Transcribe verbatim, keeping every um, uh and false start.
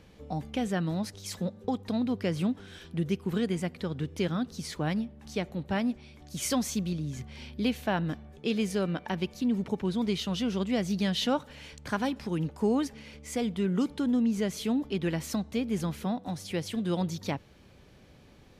en Casamance, qui seront autant d'occasions de découvrir des acteurs de terrain qui soignent, qui accompagnent, qui sensibilisent. Les femmes et les hommes avec qui nous vous proposons d'échanger aujourd'hui à Ziguinchor travaillent pour une cause, celle de l'autonomisation et de la santé des enfants en situation de handicap.